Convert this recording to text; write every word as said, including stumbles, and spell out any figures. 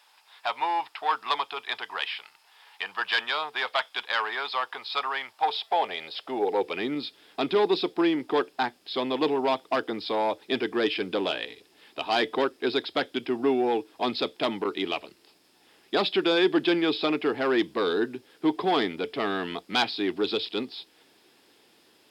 have moved toward limited integration. In Virginia, the affected areas are considering postponing school openings until the Supreme Court acts on the Little Rock, Arkansas integration delay. The High Court is expected to rule on September eleventh. Yesterday, Virginia Senator Harry Byrd, who coined the term massive resistance,